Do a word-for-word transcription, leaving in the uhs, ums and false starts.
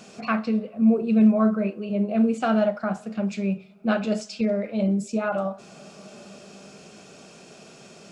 impacted more, even more greatly. And, and we saw that across the country, not just here in Seattle.